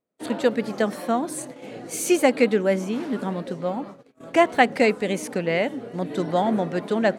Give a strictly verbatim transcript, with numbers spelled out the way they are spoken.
Structure petite enfance, six accueils de loisirs de Grand Montauban, quatre accueils périscolaires, Montauban, Montbeton, la